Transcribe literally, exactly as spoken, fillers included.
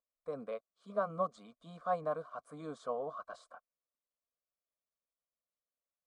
点で悲願の ジーティー ファイナル初優勝を果たした。